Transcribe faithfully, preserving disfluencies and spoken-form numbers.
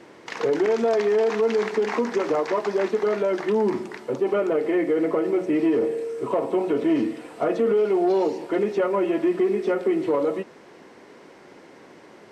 Lela ye wele se kut ga ga ba ya che bela jur a che bela ke ke ne ko ni si ri e ko tum te ti a che le wo ke ni chang o ye di ke ni cha pin cho la bi